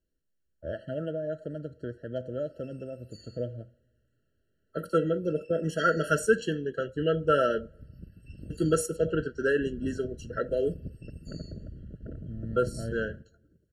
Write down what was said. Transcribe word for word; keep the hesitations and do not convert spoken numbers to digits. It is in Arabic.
احنا قلنا بقى ايه اكتر ماده كنت بتحبها، طب ايه اكتر ماده بقى كنت بتكرهها؟ اكتر ماده بختار مش عارف، ما حسيتش ان كان في ماده، ممكن بس فتره ابتدائي الانجليزي ما كنتش بحبه قوي، مم، بس ايوه. يعني